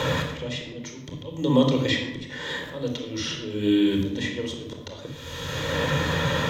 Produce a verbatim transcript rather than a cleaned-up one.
w czasie meczu. Podobno ma trochę się być, ale to już yy, będę siedział sobie pod dachem.